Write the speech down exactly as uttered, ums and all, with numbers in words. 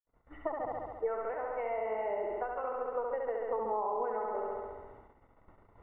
Yo creo que tanto los escoceses como, bueno, pues